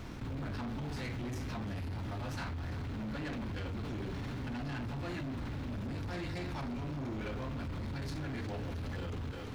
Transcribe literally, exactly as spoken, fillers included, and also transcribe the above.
เหมือนคำพูดเช็คลิสต์ทำอะไรครับเราก็สั่งไปมันก็ยังเหมือนเดิมก็คือพนักงานเขาก็ยังเหมือนไม่ค่อยให้ความร่วมมือแล้วก็เหมือนไม่ค่อยเชื่อในตัวผมเดิม